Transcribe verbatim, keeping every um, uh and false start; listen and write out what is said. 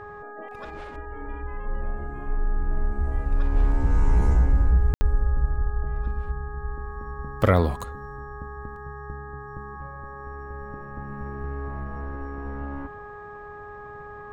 Пролог.